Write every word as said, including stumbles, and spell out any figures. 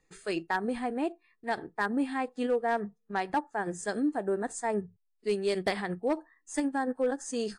một phẩy tám mươi hai mét, nặng tám mươi hai ki lô gam, mái tóc vàng sẫm và đôi mắt xanh. Tuy nhiên tại Hàn Quốc, Sangvan Galaxy